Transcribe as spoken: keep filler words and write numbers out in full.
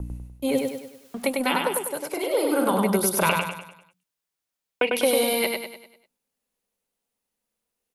E não tem nada, tanto que eu nem lembro o nome dos pratos. Porque